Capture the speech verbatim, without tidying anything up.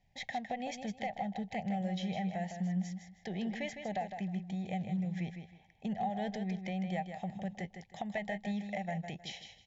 Companies to tap onto technology advancements to increase productivity and innovate in order to retain their compet- competitive advantage.